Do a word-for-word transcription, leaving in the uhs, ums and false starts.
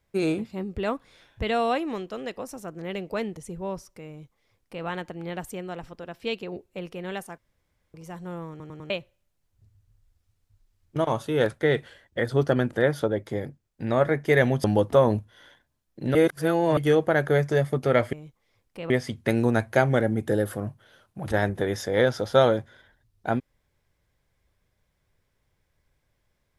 sí. por ejemplo. Pero hay un montón de cosas a tener en cuenta, decís vos, que, que van a terminar haciendo la fotografía y que el que no la sacó quizás no no no no ve. No, sí, es que es justamente eso, de que no requiere mucho un botón. No sé, "Oh, yo para qué voy a estudiar fotografía Que, que va- si tengo una cámara en mi teléfono". Mucha gente dice eso, ¿sabes? A mí